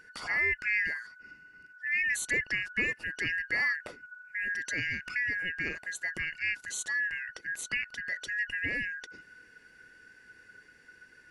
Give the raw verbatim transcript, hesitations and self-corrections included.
Instructive book your daily life. Entertaining clear purpose that believe the standard and speak to better the world.